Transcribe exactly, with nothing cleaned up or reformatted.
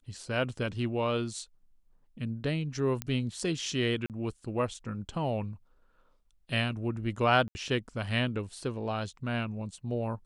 He said that he was in danger of being satiated with the Western tone, and would be glad to shake the hand of civilized man once more.